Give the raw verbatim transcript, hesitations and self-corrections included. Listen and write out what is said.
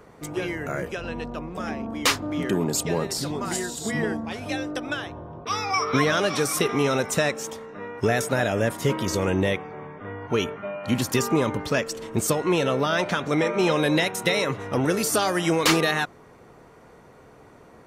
Weird. All right. Yelling at the mic. Weird, weird. I'm doing this once. Weird, weird. Why you yelling at the mic? Rihanna just hit me on a text. Last night I left hickeys on her neck. Wait, you just dissed me? I'm perplexed. Insult me in a line, compliment me on the next. Damn, I'm really sorry you want me to have...